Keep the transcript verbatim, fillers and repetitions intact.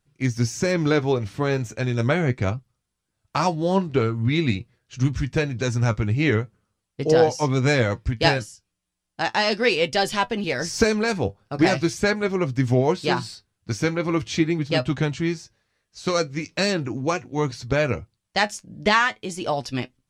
is the same level in France and in America, I wonder, really, should we pretend it doesn't happen here? It or does. over there, pretend... Yes, I, I agree. It does happen here. Same level. Okay. We have the same level of divorces, yeah. the same level of cheating between yep. the two countries. So at the end, what works better? That's That is the ultimate